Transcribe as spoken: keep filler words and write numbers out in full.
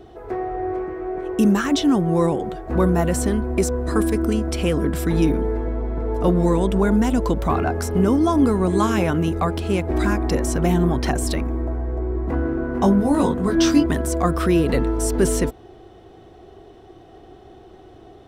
Imagine a world where medicine is perfectly tailored for you. A world where medical products no longer rely on the archaic practice of animal testing. A world where treatments are created specifically